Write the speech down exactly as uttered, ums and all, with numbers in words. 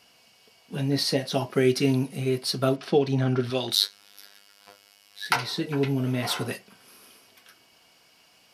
when this set's operating, it's about fourteen hundred volts, so you certainly wouldn't want to mess with it.